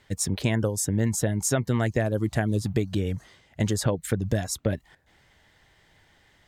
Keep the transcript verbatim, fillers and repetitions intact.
It's some candles, some incense, something like that every time there's a big game, and just hope for the best. But